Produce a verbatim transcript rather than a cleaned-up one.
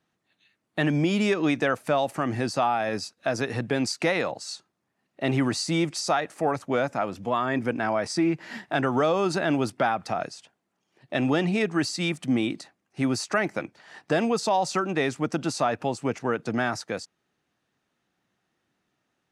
And immediately there fell from his eyes as it had been scales. And he received sight forthwith. I was blind, but now I see. And arose and was baptized. And when he had received meat, he was strengthened. Then was Saul certain days with the disciples which were at Damascus.